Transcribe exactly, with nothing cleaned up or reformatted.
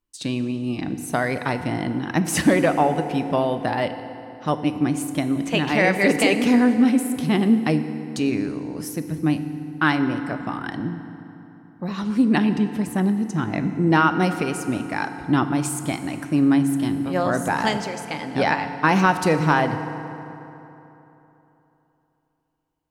Jamie. I'm sorry, Ivan. I'm sorry to all the people that help make my skin look take nice. Take care of your skin. Take care of my skin. I do sleep with my eye makeup on. Probably ninety percent of the time. Not my face makeup, not my skin. I clean my skin before You'll bed. You'll cleanse your skin. Okay. Yeah. I have to have had